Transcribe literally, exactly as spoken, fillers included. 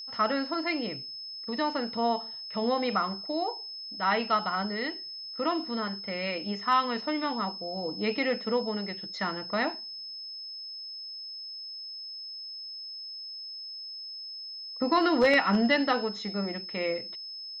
다른 선생님, 교장 선생님 더 경험이 많고 나이가 많은 그런 분한테 이 사항을 설명하고 얘기를 들어보는 게 좋지 않을까요? 그거는 왜 안 된다고 지금 이렇게